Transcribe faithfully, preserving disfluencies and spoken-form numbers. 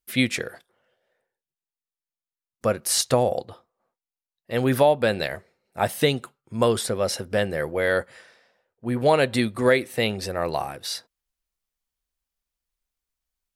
future. But it's stalled. And we've all been there. I think most of us have been there, where we want to do great things in our lives.